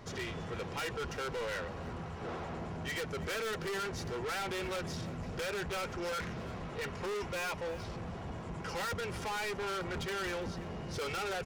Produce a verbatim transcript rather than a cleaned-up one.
speed for the Piper Turbo Aero. You get the better appearance, the round inlets, better ductwork, improved baffles, carbon fiber materials, so none of that